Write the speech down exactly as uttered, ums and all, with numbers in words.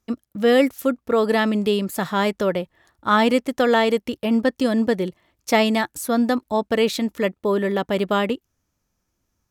world food പ്രോഗ്രാമിൻ്റെയും സഹായത്തോടെ ആയിരത്തിതൊള്ളായിരത്തിഎൺപത്തിയൊൻപതിൽ China സ്വന്തം operation flood പോലുള്ള പരിപാടി